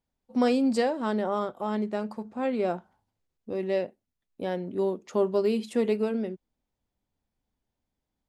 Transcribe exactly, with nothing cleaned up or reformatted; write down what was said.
Kopmayınca hani a- aniden kopar ya böyle, yani yo çorbalayı hiç öyle görmemiştim.